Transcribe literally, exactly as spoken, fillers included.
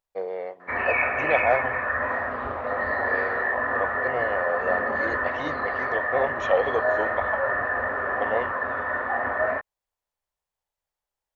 آآ قضّينا معاهم وربنا يعني إيه، أكيد، أكيد ربنا مش هيغضب ظُلم حد، تمام؟